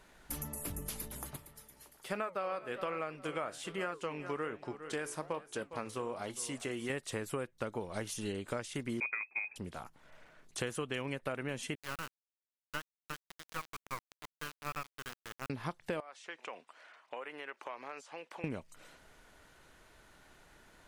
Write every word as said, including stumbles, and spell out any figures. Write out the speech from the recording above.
캐나다와 네덜란드가 시리아 정부를 국제사법재판소 아이씨제이에 제소했다고 아이씨제이가 십이 일 밝혔습니다. 제소 내용에 따르면 시리아는 사람들에 대한 학대와 실종, 어린이를 포함한 성폭력,